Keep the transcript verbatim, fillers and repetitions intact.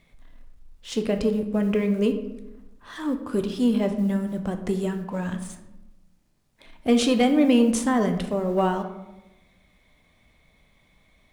She continued wonderingly. How could he have known about the young grass? And she then remained silent for a while.